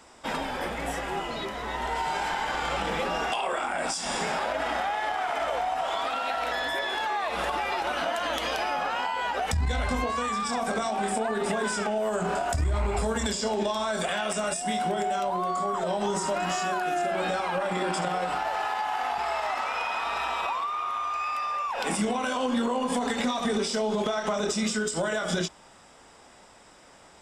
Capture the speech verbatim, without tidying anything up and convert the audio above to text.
All rise. Got a couple things to talk about before we play some more. We are recording the show live as I speak right now. We're recording all of this fucking shit that's going down right here tonight. If you want to own your own fucking copy of the show, go back by the t-shirts right after the show.